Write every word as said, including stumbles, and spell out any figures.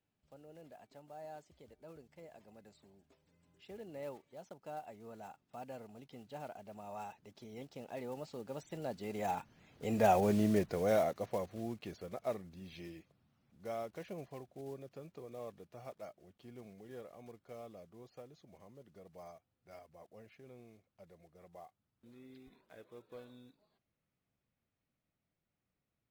fannonin da a can baya suke da ɗaurin kai a game da su. Shirin na yau ya sauka a Yola, fadar mulkin jihar Adamawa da ke yankin arewa maso gabasin Najeriya, inda wani mai tawaya a kafafu ke sana'ar D J. Ga kashin farko na tantaunawar da ta hada wakilin muryar Amurka Lado Salisu Muhammad Garba da bakon shirin Adamu Garba. Ni haifafan